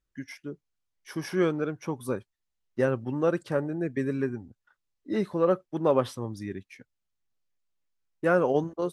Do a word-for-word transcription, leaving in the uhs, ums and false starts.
güçlü. Şu şu yönlerim çok zayıf. Yani bunları kendine belirledin mi? İlk olarak bununla başlamamız gerekiyor. Yani ondan